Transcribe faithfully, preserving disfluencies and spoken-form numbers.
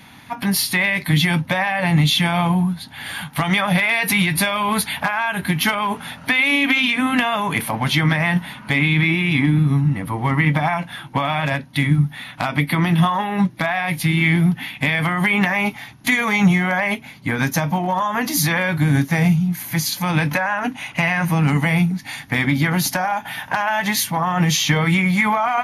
Up and stare cause you're bad and it shows. From your head to your toes, out of control. Baby, you know, if I was your man, baby, you never worry about what I do. I'll be coming home back to you every night, doing you right. You're the type of woman deserve good thing. Fistful of diamond, handful of rings. Baby, you're a star, I just wanna show you you are.